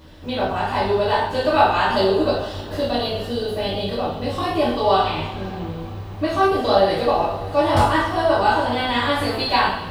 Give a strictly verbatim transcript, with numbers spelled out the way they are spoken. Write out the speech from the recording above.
มีแบบว่าถ่ายรูปไว้แหละก็แบบว่าถ่ายรูปคือแบบคือประเด็นคือแฟนเองก็แบบไม่ค่อยเตรียมตัวไงไม่ค่อยเตรียมตัวเลยก็บอกก็ถ่ายว่าอ่ะเธอแบบว่าเขาจะแน่นะอ่ะเซลฟี่กัน